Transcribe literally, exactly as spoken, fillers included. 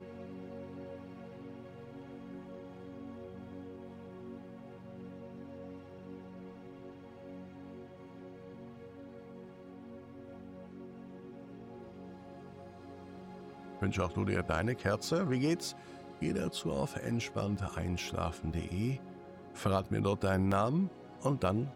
Wünsche auch du dir deine Kerze. Wie geht's? Geh dazu auf entspannter einschlafen punkt de, verrat mir dort deinen Namen und dann